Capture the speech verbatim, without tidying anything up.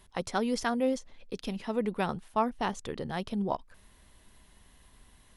I tell you, Sounders, it can cover the ground far faster than I can walk.